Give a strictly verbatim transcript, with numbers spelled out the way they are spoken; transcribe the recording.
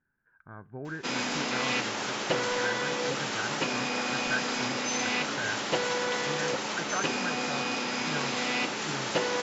uh, voted in two thousand sixteen primary for the Donald Trump protect free exercise. And I thought to myself, you know, you know,